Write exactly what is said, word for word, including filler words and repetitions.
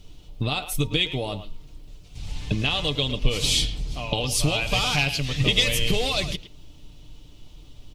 That's the big one. And now they'll go on the push. Oh, oh swap back. Catch him with the he gets wave. Caught again.